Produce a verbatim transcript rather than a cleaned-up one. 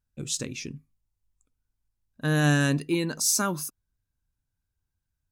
Station. And in South